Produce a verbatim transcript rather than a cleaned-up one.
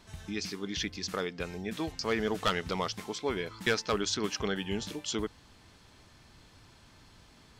Если вы решите исправить данный недуг своими руками в домашних условиях, я оставлю ссылочку на видеоинструкцию.